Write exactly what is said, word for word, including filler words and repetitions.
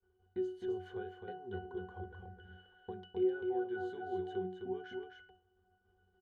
ist zur Vollendung gekommen und er wurde so zum Ursprung